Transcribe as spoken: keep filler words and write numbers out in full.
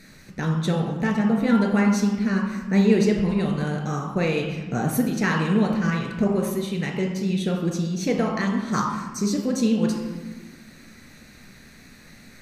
当中，我们大家都非常的关心他。那也有些朋友呢，呃，会呃私底下联络他，也透过私讯来跟志毅说，福琴一切都安好。其实福琴我。